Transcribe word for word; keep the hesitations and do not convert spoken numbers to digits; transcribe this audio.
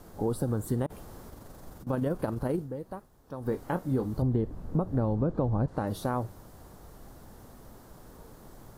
của Simon Sinek. Và nếu cảm thấy bế tắc trong việc áp dụng thông điệp bắt đầu với câu hỏi tại sao,